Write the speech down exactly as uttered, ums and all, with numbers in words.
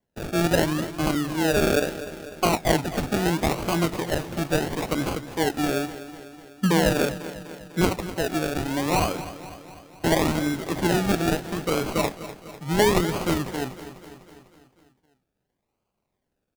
then um, yeah, uh, I'll be confirming about how much of the votes are going to support your, your, your support your Mirage. And if you're using the super shop, really simple.